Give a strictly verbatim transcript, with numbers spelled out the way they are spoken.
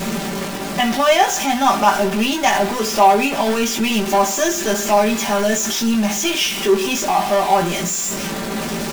Employers cannot but agree that a good story always reinforces the storyteller's key message to his or her audience.